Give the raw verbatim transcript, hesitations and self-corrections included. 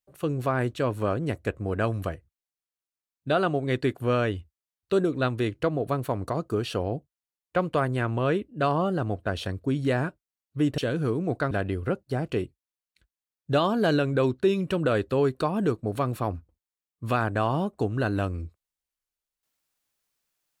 phân vai cho vở nhạc kịch mùa đông vậy. Đó là một ngày tuyệt vời. Tôi được làm việc trong một văn phòng có cửa sổ. Trong tòa nhà mới, đó là một tài sản quý giá, vì sở hữu một căn là điều rất giá trị. Đó là lần đầu tiên trong đời tôi có được một văn phòng, và đó cũng là lần